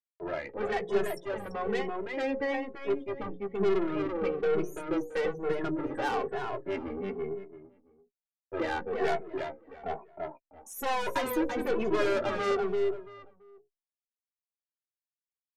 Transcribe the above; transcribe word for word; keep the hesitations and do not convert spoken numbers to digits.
Right. Was that just, just in the moment kind of thing? Which you can, you can totally make those, those things come themselves out. Yeah, yeah, yeah. yeah. So I see that you were a